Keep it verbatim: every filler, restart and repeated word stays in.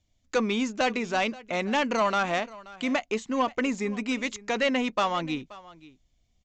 ਕਮੀਜ਼ ਦਾ design ਇੰਨਾ ਡਰਾਉਣਾ ਹੈ ਕਿ ਮੈਂ ਇਸ ਨੂੰ ਆਪਣੀ ਜ਼ਿੰਦਗੀ ਵਿੱਚ ਕਦੇ ਨਹੀਂ ਪਾਵਾਂਗੀ।